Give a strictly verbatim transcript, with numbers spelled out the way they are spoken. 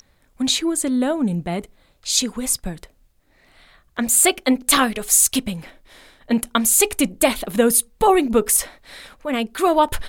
When she was alone in bed, she whispered, "I'm sick and tired of skipping. And I'm sick to death of those boring books. When I grow up,